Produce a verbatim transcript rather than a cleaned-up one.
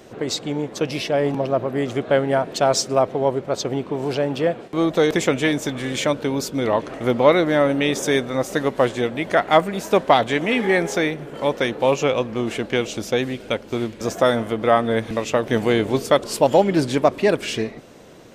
europejskimi, co dzisiaj, można powiedzieć, wypełnia czas dla połowy pracowników w urzędzie. Był to tysiąc dziewięćset dziewięćdziesiąty ósmy rok. Wybory miały miejsce jedenastego października, a w listopadzie, mniej więcej o tej porze, odbył się pierwszy sejmik, na którym zostałem wybrany marszałkiem województwa. Sławomir Zgrzywa pierwszy